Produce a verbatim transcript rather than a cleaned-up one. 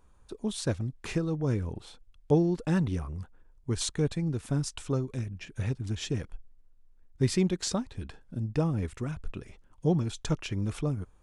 or seven killer whales, old and young, were skirting the fast flow edge ahead of the ship. They seemed excited and dived rapidly, almost touching the floe.